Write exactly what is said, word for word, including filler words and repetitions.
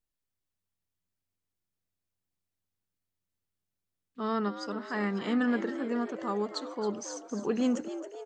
اه انا بصراحة يعني ايام المدرسة دي ما تتعوضش خالص. طب قولي انت،